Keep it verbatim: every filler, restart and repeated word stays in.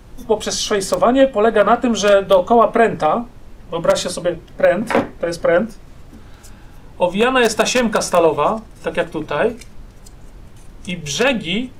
poprzez trace'owanie polega na tym, że dookoła pręta, wyobraźcie sobie pręt, to jest pręt, owijana jest tasiemka stalowa, tak jak tutaj, i brzegi